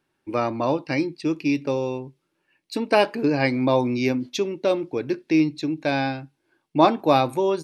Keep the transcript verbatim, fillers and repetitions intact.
và máu Thánh Chúa Kitô. Chúng ta cử hành mầu nhiệm trung tâm của đức tin chúng ta, món quà vô